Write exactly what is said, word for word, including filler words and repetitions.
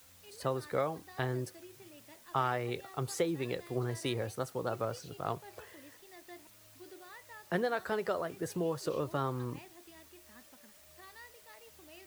tell this girl, and I I'm saving it for when I see her. So that's what that verse is about. And then I kind of got like this more sort of um